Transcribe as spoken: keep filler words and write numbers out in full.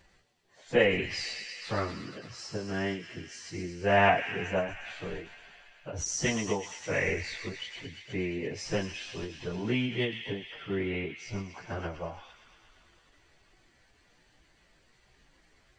face from this, and now you can see that is actually a single face which could be essentially deleted to create some kind of a